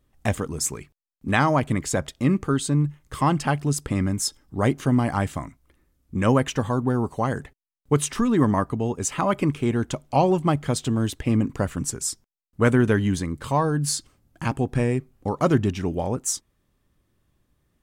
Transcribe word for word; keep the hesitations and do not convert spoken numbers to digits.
effortlessly. Now I can accept in-person, contactless payments right from my iPhone. No extra hardware required. What's truly remarkable is how I can cater to all of my customers' payment preferences, whether they're using cards, Apple Pay, or other digital wallets.